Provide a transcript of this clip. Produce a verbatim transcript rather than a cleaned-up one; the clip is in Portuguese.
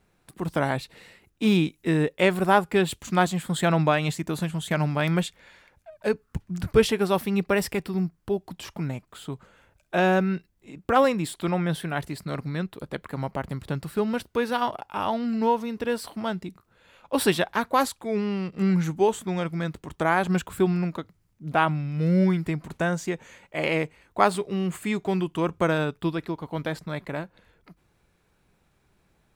por trás. E uh, é verdade que as personagens funcionam bem, as situações funcionam bem, mas uh, depois chegas ao fim e parece que é tudo um pouco desconexo. Um, para além disso, tu não mencionaste isso no argumento, até porque é uma parte importante do filme, mas depois há, há um novo interesse romântico. Ou seja, há quase que um, um esboço de um argumento por trás, mas que o filme nunca dá muita importância. É quase um fio condutor para tudo aquilo que acontece no ecrã.